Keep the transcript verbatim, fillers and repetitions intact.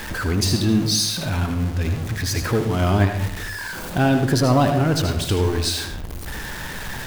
coincidence, um, they, because they caught my eye, and because I like maritime stories.